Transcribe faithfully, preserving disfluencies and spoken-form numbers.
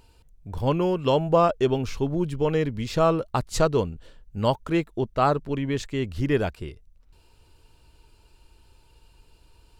ঘন, লম্বা এবং সবুজ বনের বিশাল আচ্ছাদন নকরেক ও তার পরিবেশকে ঘিরে রাখে।